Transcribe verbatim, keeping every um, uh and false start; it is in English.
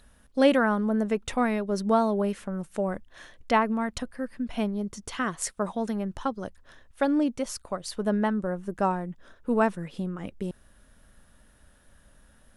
Later on, when the Victoria was well away from the fort, Dagmar took her companion to task for holding in public friendly discourse with a member of the guard, whoever he might be.